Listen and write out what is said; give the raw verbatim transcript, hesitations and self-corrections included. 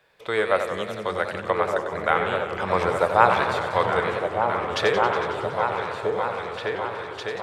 Kosztuje Was nic poza kilkoma sekundami, a może zaważyć o tym, czy, czy, czy, czy, czy,